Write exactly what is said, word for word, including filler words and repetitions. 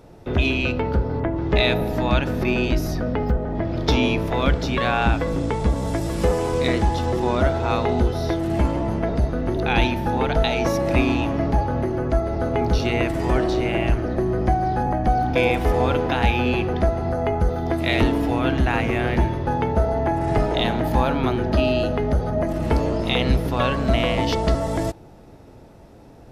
A. F for face. G for giraffe. H for house. I for ice cream. J for jam. K for kite. L for lion. M for monkey. N for nest.